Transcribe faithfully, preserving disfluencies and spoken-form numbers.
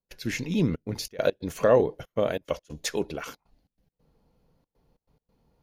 zwischen ihm und der alten Frau war einfach zum Totlachen.